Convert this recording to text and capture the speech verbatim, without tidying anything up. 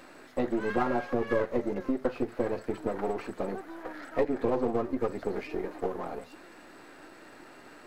egyéni bánásmóddal, egyéni képességfejlesztést megvalósítani, egyúttal azonban igazi közösséget formálni.